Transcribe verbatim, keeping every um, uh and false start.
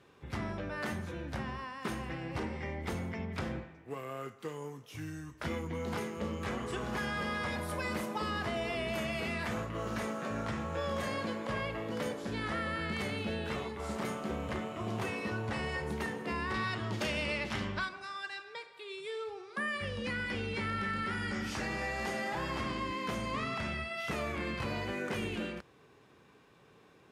Come out tonight. Why don't you come out? Tonight's Swiss party. Come out. Where the bright moon shines. We'll dance the night away. I'm gonna make you mine. Share, share.